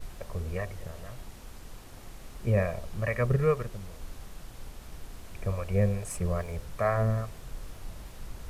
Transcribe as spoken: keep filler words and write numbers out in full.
kuliah di sana. Ya, mereka berdua bertemu. Kemudian si wanita